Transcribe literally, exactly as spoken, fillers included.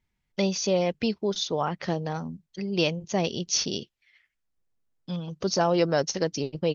那些庇护所啊，可能连在一起。嗯，不知道有没有这个机会